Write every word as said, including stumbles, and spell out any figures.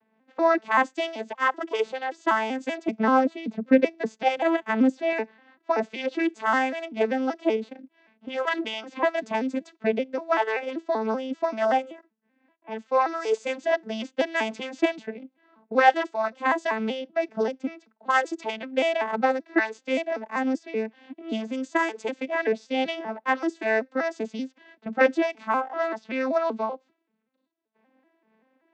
Forecasting is the application of science and technology to predict the state of an atmosphere for a future time in a given location. Human beings have attempted to predict the weather informally for millennia, and formally since at least the nineteenth century. Weather forecasts are made by collecting quantitative data about the current state of the atmosphere and using scientific understanding of atmospheric processes to project how the atmosphere will evolve.